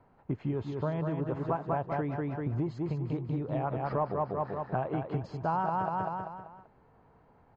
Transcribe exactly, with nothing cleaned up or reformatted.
If you're stranded with a flat battery, this can get you out of trouble. Uh, it can start